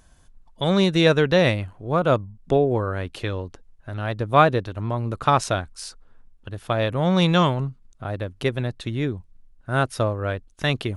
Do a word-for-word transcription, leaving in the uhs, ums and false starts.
Only the other day, what a boar I killed, and I divided it among the Cossacks. But if I had only known, I'd have given it to you. That's all right, thank you.